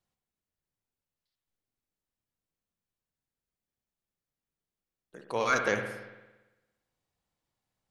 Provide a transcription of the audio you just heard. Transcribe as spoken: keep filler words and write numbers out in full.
El cohete.